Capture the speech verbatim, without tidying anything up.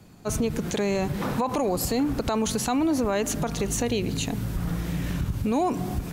У нас некоторые вопросы, потому что сам он называется «Портрет царевича». Но